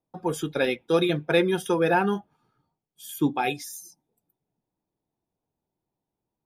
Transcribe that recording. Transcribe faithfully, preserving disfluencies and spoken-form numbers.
por su trayectoria en Premio Soberano, su país.